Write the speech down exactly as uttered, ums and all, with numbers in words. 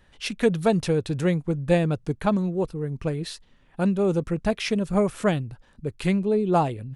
she could venture to drink with them at the common watering place, under the protection of her friend, the kingly lion.